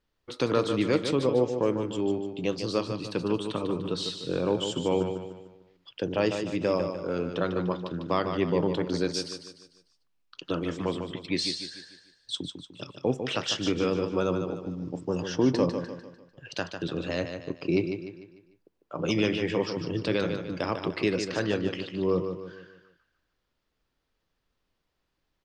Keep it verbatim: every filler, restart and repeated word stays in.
da gerade so die Werkzeuge aufräumen, so die ganzen Sachen, die ich da benutzt habe, um das äh, rauszubauen. Hab den Reifen wieder äh, dran gemacht, den Wagenheber runtergesetzt. Dann habe ich einfach mal so ein richtiges so, so, ja, Aufplatschen gehört auf meiner, auf, auf meiner Schulter. Ich dachte mir so, hä, okay. Aber irgendwie habe ich mich auch schon hintergedacht gehabt, okay, das kann ja wirklich nur